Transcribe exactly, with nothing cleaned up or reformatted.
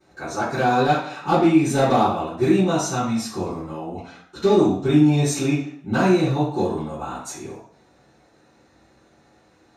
za kráľa, aby ich zabával grimasami s korunou, ktorú priniesli na jeho korunováciu.